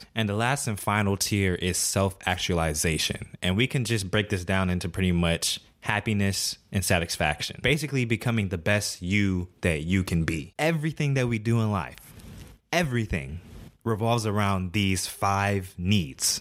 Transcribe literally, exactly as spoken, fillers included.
And the last and final tier is self-actualization. And we can just break this down into pretty much happiness and satisfaction. Basically becoming the best you that you can be. Everything that we do in life, everything revolves around these five needs.